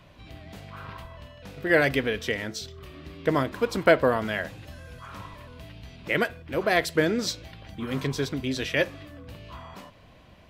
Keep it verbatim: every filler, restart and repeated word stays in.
I figured I'd give it a chance. Come on, put some pepper on there. Damn it, no backspins. You inconsistent piece of shit.